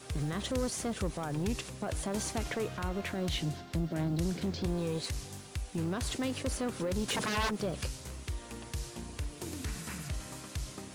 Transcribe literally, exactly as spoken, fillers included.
The matter was settled by a mute but satisfactory arbitration, and Brandon continued, "You must make yourself ready to go on deck."